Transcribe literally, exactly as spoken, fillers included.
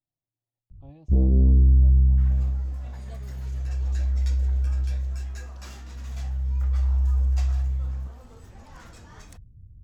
آیا سازمان ملل متحد